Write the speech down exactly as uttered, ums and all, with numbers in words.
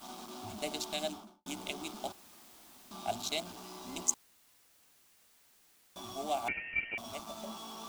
محتاج اشتغل كتير قوي الفترة علشان نفسي هو على